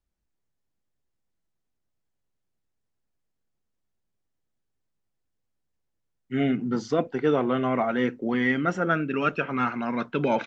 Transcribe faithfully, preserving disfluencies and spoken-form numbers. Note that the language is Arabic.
امم بالظبط كده، الله ينور عليك. ومثلا دلوقتي احنا احنا هنرتبه